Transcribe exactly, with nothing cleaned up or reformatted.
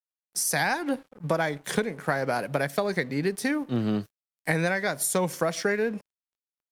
sad, but I couldn't cry about it. But I felt like I needed to. Mm-hmm. And then I got so frustrated